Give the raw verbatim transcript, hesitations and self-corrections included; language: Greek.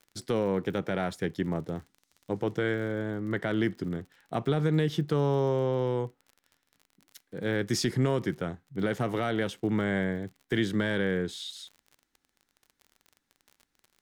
το και τα τεράστια κύματα. Οπότε με καλύπτουνε. Απλά δεν έχει το, ε, τη συχνότητα. Δηλαδή θα βγάλει ας πούμε τρεις μέρες